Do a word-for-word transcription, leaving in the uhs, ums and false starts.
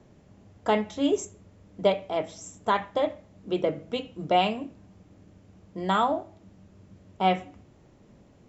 Countries that have started with a big bang now have